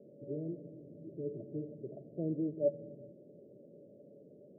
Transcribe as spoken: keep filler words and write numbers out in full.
Then you take and push the sponges up